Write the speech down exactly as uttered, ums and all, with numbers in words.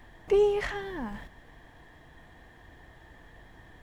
ดีค่ะ